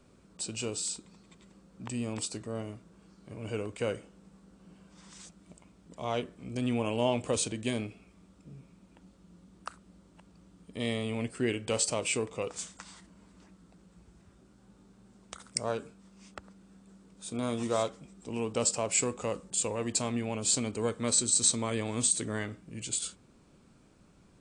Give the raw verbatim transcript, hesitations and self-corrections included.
to just D M Instagram and hit OK. Alright, then you want to long press it again, and you want to create a desktop shortcut. Alright, so now you got the little desktop shortcut, so every time you want to send a direct message to somebody on Instagram, you just